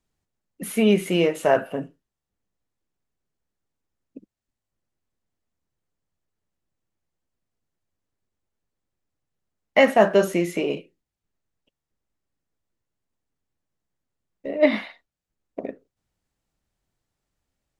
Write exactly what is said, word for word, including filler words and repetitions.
Sí, sí, exacto. Exacto, sí, sí.